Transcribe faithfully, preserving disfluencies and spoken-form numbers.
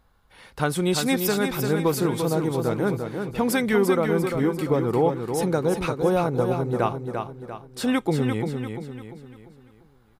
단순히 신입생을 받는 것을 우선하기보다는 평생 교육을 하는 교육기관으로 생각을 바꿔야 한다고 합니다. 칠육공육 님